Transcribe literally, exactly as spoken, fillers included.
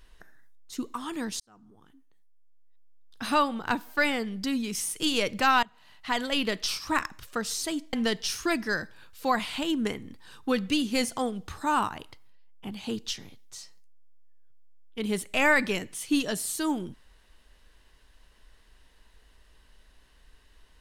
to honor someone. Oh, my friend, do you see it? God had laid a trap for Satan. The trigger for Haman would be his own pride and hatred. In his arrogance, he assumed